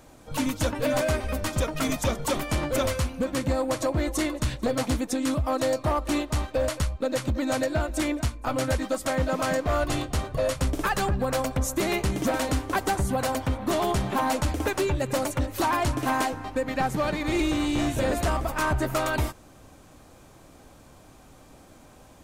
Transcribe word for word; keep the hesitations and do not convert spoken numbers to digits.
Baby girl, what you waiting? Let me give it to you on a cocky. Eh. Let me keep it on a lantern. I'm ready to spend all my money. Eh. I don't wanna stay dry. I just wanna go high. Baby, let us fly high. Baby, that's what it is. It's not for art and fun.